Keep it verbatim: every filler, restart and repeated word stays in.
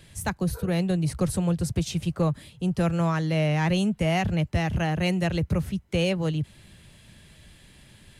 sta costruendo un discorso molto specifico intorno alle aree interne per renderle profittevoli.